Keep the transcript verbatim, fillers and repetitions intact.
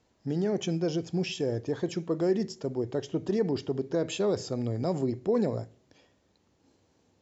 Меня очень даже смущает. Я хочу поговорить с тобой, так что требую, чтобы ты общалась со мной на «вы». Поняла?